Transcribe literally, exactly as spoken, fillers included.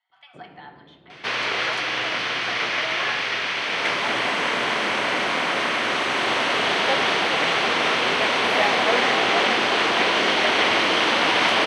Things like that, which I